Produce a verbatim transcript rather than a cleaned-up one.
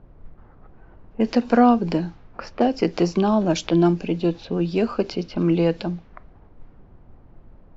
Это правда. Кстати, ты знала, что нам придется уехать этим летом?